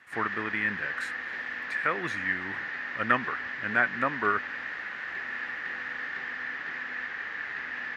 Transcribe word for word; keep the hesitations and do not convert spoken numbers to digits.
affordability index tells you a number, and that number